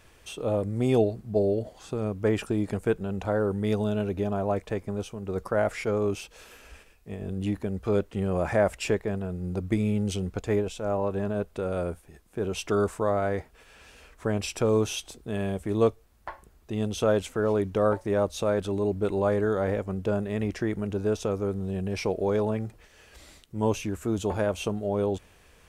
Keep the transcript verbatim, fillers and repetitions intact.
uh, meal bowl. So basically you can fit an entire meal in it. Again, I like taking this one to the craft shows, and you can put, you know, a half chicken and the beans and potato salad in it, uh, fit a stir fry, French toast. And if you look, the inside's fairly dark, the outside's a little bit lighter. I haven't done any treatment to this other than the initial oiling. Most of your foods will have some oils.